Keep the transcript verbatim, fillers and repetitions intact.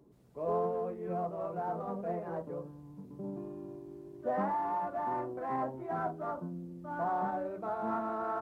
con yo doblado pegacho, se ven preciosos, palmas.